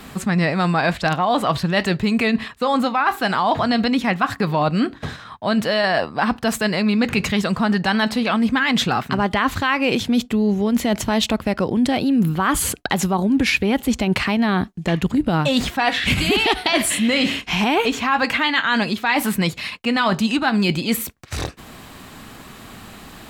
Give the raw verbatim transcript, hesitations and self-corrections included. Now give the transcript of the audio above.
muss man ja immer mal öfter raus, auf Toilette, pinkeln. So und so war es dann auch. Und dann bin ich halt wach geworden und äh, habe das dann irgendwie mitgekriegt und konnte dann natürlich auch nicht mehr einschlafen. Aber da frage ich mich, du wohnst ja zwei Stockwerke unter ihm. Was, also warum beschwert sich denn keiner darüber? Ich verstehe es nicht. Hä? Ich habe keine Ahnung, ich weiß es nicht. Genau, die über mir, die ist... Pff,